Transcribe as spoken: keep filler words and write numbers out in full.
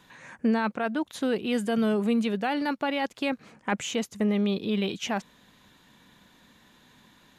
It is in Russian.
на продукцию, изданную в индивидуальном порядке, общественными или частными